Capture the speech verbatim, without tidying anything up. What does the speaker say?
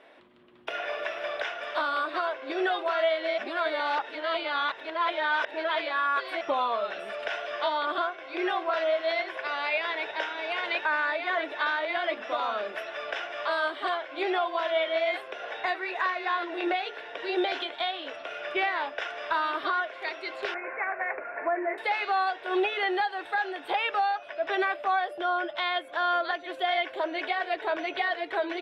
Uh-huh, you know what it is. You know ya, you know ya, you know ya, you know ya. Buzz. Uh-huh, you know what it is. Ionic, ionic, ionic, ionic bonds. Uh-huh, you know what it is. Every ion we make, we make it eight. Yeah. Uh-huh, attracted to each other. When they're stable, don't need another from the table. Up in our forest known as electrostatic. Come together, come together, come together.